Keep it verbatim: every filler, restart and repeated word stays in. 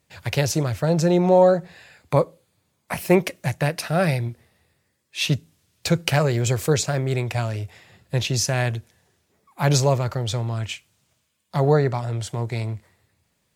I can't see my friends anymore. But I think at that time, she took Kelly. It was her first time meeting Kelly. And she said, I just love Akram so much. I worry about him smoking.